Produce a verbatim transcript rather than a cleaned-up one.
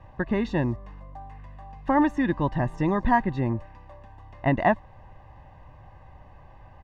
fabrication, pharmaceutical testing or packaging, and F